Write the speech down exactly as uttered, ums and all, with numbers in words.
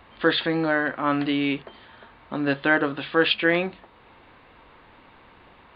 first finger on the on the third of the first string.